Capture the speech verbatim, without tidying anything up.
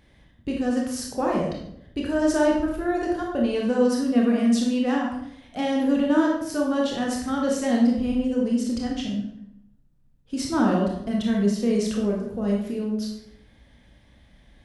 Because it's quiet. Because I prefer the company of those who never answer me back, and who do not so much as condescend to pay me the least attention." He smiled and turned his face toward the quiet fields.